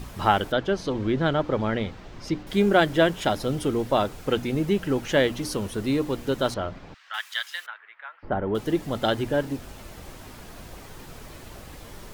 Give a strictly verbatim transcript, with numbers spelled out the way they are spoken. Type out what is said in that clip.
भारताच्या संविधानाप्रमाणें सिक्कीम राज्यांत शासन चलोवपाक प्रतिनिधीक लोकशायेची संसदीय पद्दत आसा, राज्यांतल्या नागरिकांक सार्वत्रिक मताधिकार दिता